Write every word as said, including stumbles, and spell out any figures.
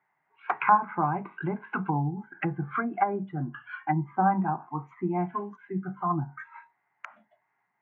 Cartwright left the Bulls as a free agent and signed up with Seattle Supersonics.